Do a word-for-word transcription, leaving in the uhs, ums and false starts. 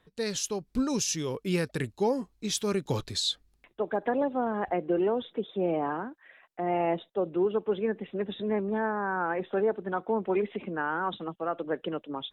στο πλούσιο ιατρικό ιστορικό της. Το κατάλαβα εντελώς τυχαία. Ε, στο ντουζ, όπως γίνεται συνήθως, είναι μια ιστορία που την ακούμε πολύ συχνά όσον αφορά τον καρκίνο του μαστού.